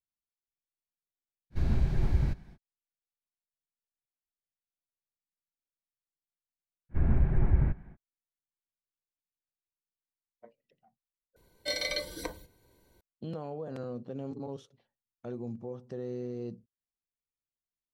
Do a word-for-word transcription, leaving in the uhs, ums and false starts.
No, bueno, no tenemos algún postre